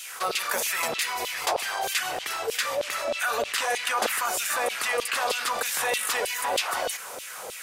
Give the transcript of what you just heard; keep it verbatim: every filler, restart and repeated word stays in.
nunca sentiu. Ela quer que eu faça sentir o que ela nunca sentiu.